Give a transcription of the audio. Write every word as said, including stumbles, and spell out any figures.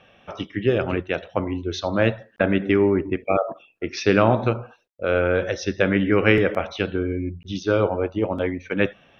particulière. On était à trois mille deux cents mètres. La météo n'était pas excellente. Euh, elle s'est améliorée à partir de dix heures, on va dire. On a eu une fenêtre